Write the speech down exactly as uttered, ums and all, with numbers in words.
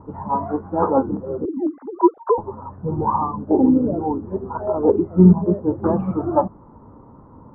bihabwa byabaga mu muhango umwe wose hakaba izindi mbuto zashoka